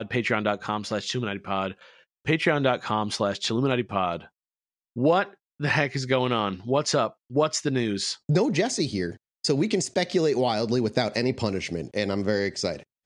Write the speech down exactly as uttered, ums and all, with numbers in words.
patreon.com slash Chilluminati patreon.com slash Chilluminati What the heck is going on? What's up? What's the news? No Jesse here, so we can speculate wildly without any punishment, and I'm very excited.